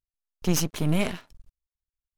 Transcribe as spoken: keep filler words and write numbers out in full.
disciplinær